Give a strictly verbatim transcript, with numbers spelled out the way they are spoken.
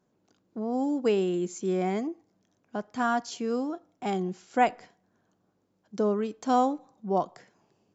Woon Wah Siang Rita Chao and Frank Dorrington Ward